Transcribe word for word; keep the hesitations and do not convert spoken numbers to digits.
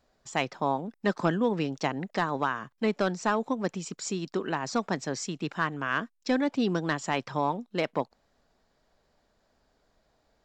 สายท้องนครหลวงเวียงจันทน์กล่าวว่าในตอนเช้าของวันที่สิบสี่ตุลาคมสองพันยี่สิบสี่ที่ผ่านมาเจ้าหน้าที่เมืองนาสายท้องและปก